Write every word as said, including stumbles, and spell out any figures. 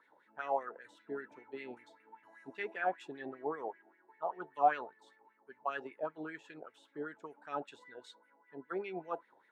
power as spiritual beings and take action in the world, not with violence, but by the evolution of spiritual consciousness and bringing what